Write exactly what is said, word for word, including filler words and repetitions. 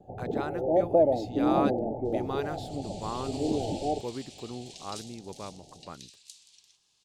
اچانک پیوٚو أمِس یاد بھیمانا سُنٛد وان اوس کووِڈ کنُۄہُ عالمی وبا مۄکھٕ بنٛد۔